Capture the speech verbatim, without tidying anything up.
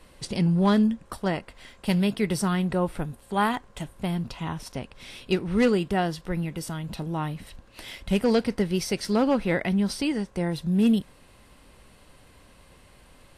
in one click can make your design go from flat to fantastic. It really does bring your design to life. Take a look at the V six logo here and you'll see that there's many